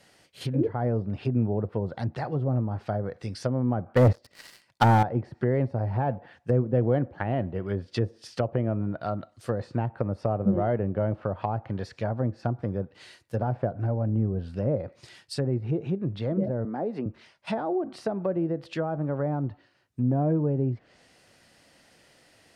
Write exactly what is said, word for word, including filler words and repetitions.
hidden trails and hidden waterfalls, and that was one of my favorite things. Some of my best uh, experience I had, they they weren't planned. It was just stopping on, on for a snack on the side of the mm. road and going for a hike and discovering something that, that I felt no one knew was there. So these hi- hidden gems yeah. are amazing. How would somebody that's driving around know where these